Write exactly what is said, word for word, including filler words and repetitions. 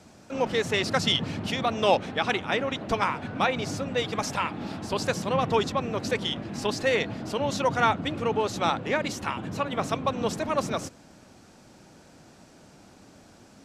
を形成。しかしきゅうばんのやはりアイロリットが前に進んでいきました。そしてその後いちばんの奇跡、そしてその後ろからピンクの帽子はレアリスタ、さらにはさんばんのステファノスが